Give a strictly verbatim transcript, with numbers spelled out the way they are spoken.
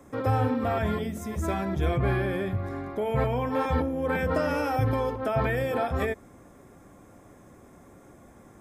Tannaisi Sanjave, Corona Mureta, Cotta Vera e